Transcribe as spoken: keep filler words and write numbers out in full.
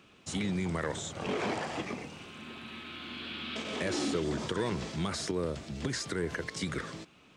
Сильный мороз. Эсса Ультрон – масло быстрое, как тигр.